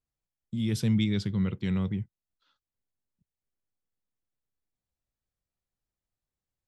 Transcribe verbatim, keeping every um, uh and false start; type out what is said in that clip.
y esa envidia se convirtió en odio.